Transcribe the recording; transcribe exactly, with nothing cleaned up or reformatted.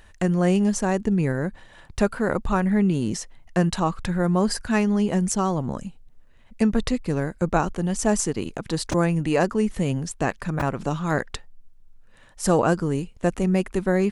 and laying aside the mirror, took her upon her knees and talked to her most kindly and solemnly, in particular about the necessity of destroying the ugly things that come out of the heart, so ugly that they make the very